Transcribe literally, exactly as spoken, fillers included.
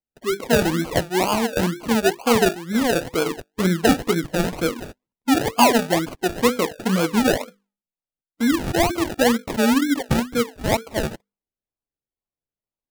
recordings of live and pre-recorded real estate investing services, each all of them specific to Mobile. These forms stay cleaned after broadcast.